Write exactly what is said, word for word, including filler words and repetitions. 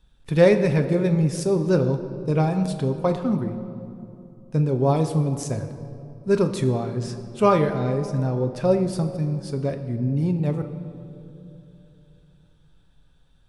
Today they have given me so little that I am still quite hungry." Then the wise woman said, "Little Two Eyes, dry your eyes, and I will tell you something so that you need never..."